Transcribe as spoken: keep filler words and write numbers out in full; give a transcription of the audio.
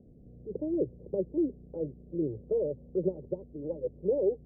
Besides, my fleet, I mean fur, is not exactly white as snow.